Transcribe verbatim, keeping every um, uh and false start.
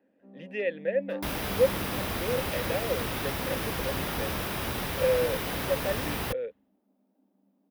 L'idée elle-même, tu vois, je trouve qu'elle a, euh, tu l'as dit, un peu comme un espèce. Euh, il a fallu euh,